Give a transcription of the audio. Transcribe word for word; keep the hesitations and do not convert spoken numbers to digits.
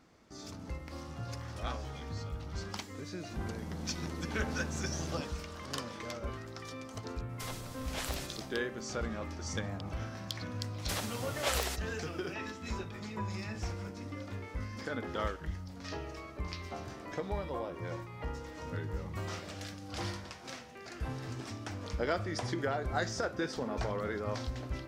Wow. This is big. This is like... Oh my god. So Dave is setting up the stand. No wonder why they say this. Man just needs a pain in the ass to put together. It's kind of dark. Come more in the light, yeah. There you go. I got these two guys. I set this one up already though.